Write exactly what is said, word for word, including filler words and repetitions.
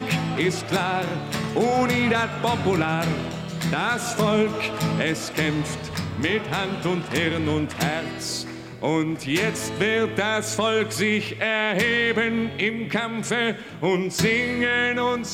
ist klar, Unidad Popular. Das Volk, es kämpft mit Hand und Hirn und Herz. Und jetzt wird das Volk sich erheben im Kampfe und singen und